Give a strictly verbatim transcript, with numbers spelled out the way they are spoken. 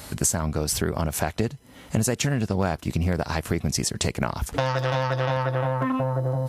that the sound goes through unaffected. And as I turn it to the left, you can hear the high frequencies are taken off.